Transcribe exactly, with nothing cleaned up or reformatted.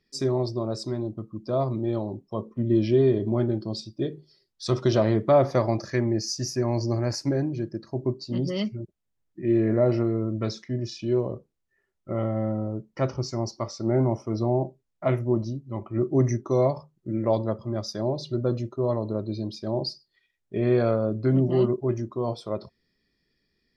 séances dans la semaine un peu plus tard, mais en poids plus léger et moins d'intensité. Sauf que j'arrivais pas à faire rentrer mes six séances dans la semaine, j'étais trop optimiste. Mhm. Et là, je bascule sur euh, quatre séances par semaine en faisant half body, donc le haut du corps lors de la première séance, le bas du corps lors de la deuxième séance, et euh, de nouveau Mhm. le haut du corps sur la troisième.